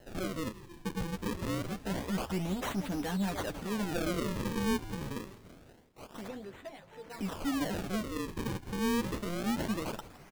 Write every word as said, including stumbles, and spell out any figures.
Die Menschen von damals erfuhren würden. Ich finde es